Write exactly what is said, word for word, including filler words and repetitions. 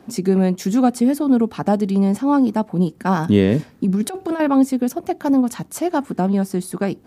지금은 주주가치 훼손으로 받아들이는 상황이다 보니까 예. 이 물적 분할 방식을 선택하는 것 자체가 부담이었을 수가